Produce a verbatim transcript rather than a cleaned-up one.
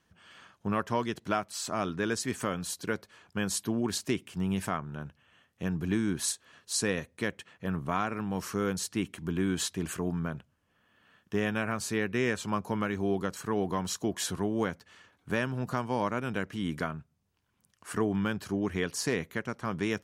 Hon har tagit plats alldeles vid fönstret med en stor stickning i famnen. En blus, säkert en varm och skön stickblus till frommen. Det är när han ser det som han kommer ihåg att fråga om skogsrået, vem hon kan vara den där pigan. Frommen tror helt säkert att han vet